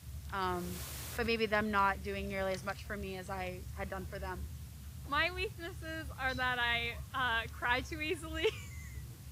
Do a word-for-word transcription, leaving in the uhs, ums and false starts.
Um, but maybe them not doing nearly as much for me as I had done for them. My weaknesses are that I uh, cry too easily.